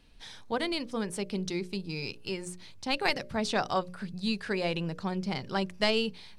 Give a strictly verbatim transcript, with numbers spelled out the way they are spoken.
What an influencer can do for you is take away the pressure of cr- you creating the content. Like they